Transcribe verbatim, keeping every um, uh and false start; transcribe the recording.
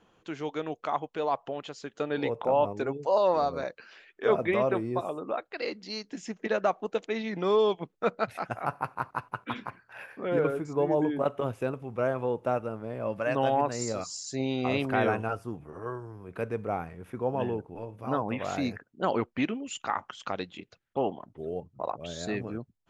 jogando o carro pela ponte, acertando helicóptero. Pô, tá Porra, velho. Eu, eu grito, eu falo, não acredito, esse filho da puta fez de novo. E é, eu fico igual maluco lá torcendo pro Brian voltar também, ó. O Brian Nossa, tá vindo aí, ó. Sim, hein, meu. Na azul. E cadê Brian? Eu fico igual maluco. Ó, volta, não, e Brian. Fica. Não, eu piro nos carros que os caras editam. Pô, mano. Pô, falar pra é, você, mano. Viu?